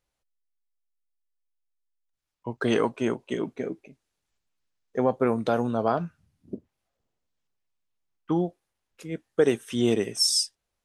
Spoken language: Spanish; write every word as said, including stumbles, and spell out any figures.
Ok, ok, ok, ok, ok. Te voy a preguntar una, ¿va? ¿Tú qué prefieres?